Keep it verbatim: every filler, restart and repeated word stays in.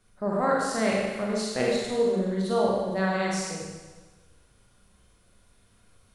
Her heart sank, for his face told her the result without asking.